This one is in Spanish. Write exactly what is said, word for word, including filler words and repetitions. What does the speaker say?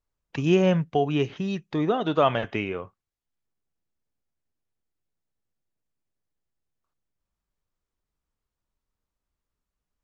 Tiempo, viejito. ¿Y dónde tú estabas metido?